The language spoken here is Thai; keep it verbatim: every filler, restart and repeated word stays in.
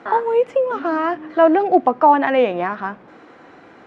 โอ้ยจริงเหรอคะแล้วเรื่องอุปกรณ์อะไรอย่างเงี้ยคะ